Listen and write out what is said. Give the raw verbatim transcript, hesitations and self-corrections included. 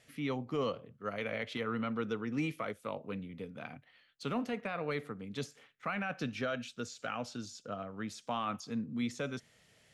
feel good, right? I actually, I remember the relief I felt when you did that. So don't take that away from me. Just try not to judge the spouse's uh, response. And we said this